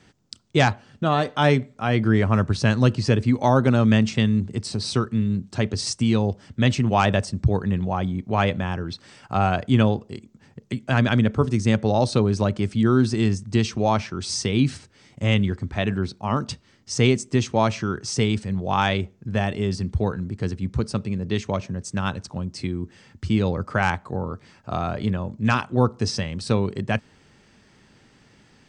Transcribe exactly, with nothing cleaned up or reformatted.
Yeah, no, I, I, I agree one hundred percent. Like you said, if you are going to mention it's a certain type of steel, mention why that's important and why you why it matters. Uh, you know, I mean, a perfect example also is like if yours is dishwasher safe and your competitors aren't, say it's dishwasher safe and why that is important. Because if you put something in the dishwasher and it's not, it's going to peel or crack or, uh, you know, not work the same. So it, that